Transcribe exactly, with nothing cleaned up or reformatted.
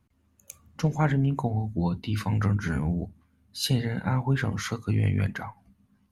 中华人民共和国地方政治人物，现任安徽省社科院院长。